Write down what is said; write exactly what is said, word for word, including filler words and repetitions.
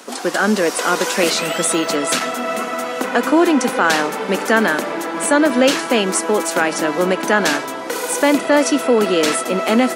with under its arbitration procedures. According to File, McDonough, son of late famed sports writer Will McDonough, spent thirty-four years in N F